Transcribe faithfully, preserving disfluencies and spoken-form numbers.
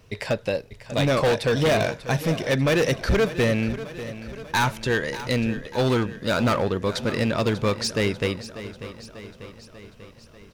They cut that like no, cold turkey. Yeah, I think it might. It could have been after in older, uh, not older books, but in other books they they.